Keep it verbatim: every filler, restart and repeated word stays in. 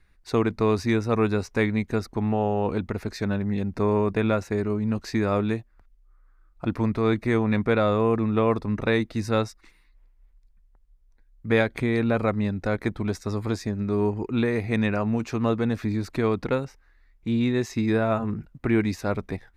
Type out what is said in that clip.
sobre todo si desarrollas técnicas como el perfeccionamiento del acero inoxidable, al punto de que un emperador, un lord, un rey quizás vea que la herramienta que tú le estás ofreciendo le genera muchos más beneficios que otras y decida priorizarte.